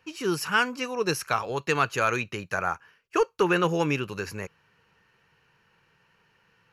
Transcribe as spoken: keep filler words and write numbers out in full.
にじゅうさんじ頃ですか、大手町を歩いていたら、ひょっと上の方を見るとですね、